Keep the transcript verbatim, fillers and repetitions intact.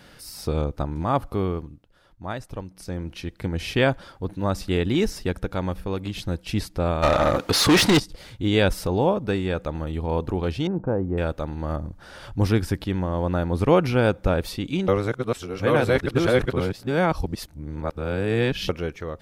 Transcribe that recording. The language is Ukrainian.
з там мавкою, майстром цим чи кимось ще. От у нас є ліс, як така міфологічна чиста сущність, і є село, де є там його друга жінка, є там мужик, з яким вона йому зроджує, та всі інші.